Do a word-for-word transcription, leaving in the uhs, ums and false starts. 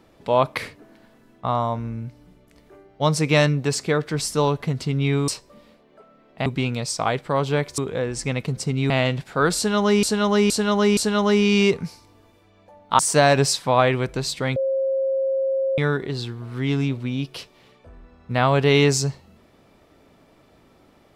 book. Um, once again, this character still continues and being a side project is going to continue. And personally, personally, personally, personally, I'm satisfied with the strength. Here is really weak nowadays.